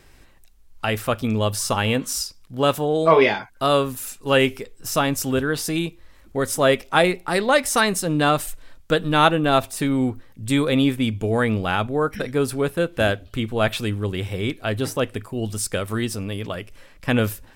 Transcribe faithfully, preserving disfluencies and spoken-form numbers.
I fucking love science level oh, yeah. of like science literacy, where it's like I, I like science enough, but not enough to do any of the boring lab work that goes with it that people actually really hate. I just like the cool discoveries and the like kind of